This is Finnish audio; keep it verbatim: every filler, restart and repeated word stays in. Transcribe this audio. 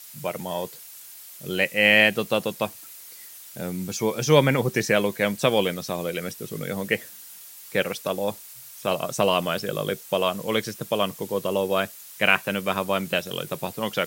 varmaan oot le- ee, tota, tota, Su- Suomen uutisia lukea, mutta Savonlinnassa oli ilmeisesti osunut johonkin kerrostaloon sal- salaamaan ja siellä oli palannut. Oliko se sitten palannut koko talo vai kärähtänyt vähän vai mitä siellä oli tapahtunut? Onko sä